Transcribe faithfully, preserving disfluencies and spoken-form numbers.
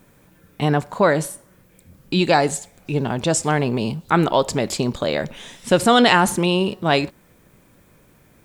And of course, you guys, you know, just learning me, I'm the ultimate team player. So if someone asked me, like,